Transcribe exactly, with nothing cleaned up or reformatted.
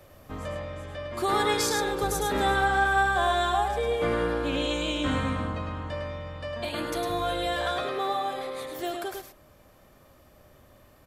Coração com saudade. Então olha, amor, vê o que